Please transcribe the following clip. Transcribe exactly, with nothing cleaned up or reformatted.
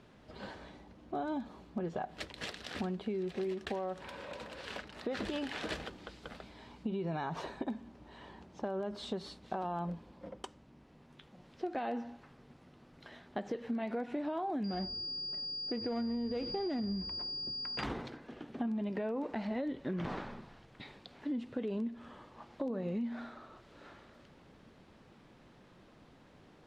Uh, what is that? One, two, three, four, fifty. You do the math. So that's just, um, so guys, that's it for my grocery haul and my fridge organization, and I'm gonna go ahead and finish putting away